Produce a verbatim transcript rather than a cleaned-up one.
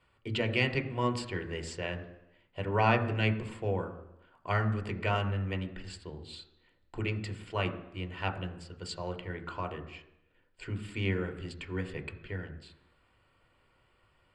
A gigantic monster, they said, had arrived the night before, armed with a gun and many pistols, putting to flight the inhabitants of a solitary cottage through fear of his terrific appearance.